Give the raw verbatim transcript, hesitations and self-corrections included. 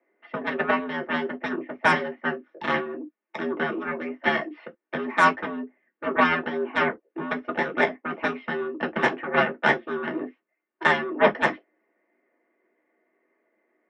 So kind of along those lines of thinking for pharmacists and doing a bit more research and how can the wilding help mitigate the exploitation of potential roles by humans? Um, what can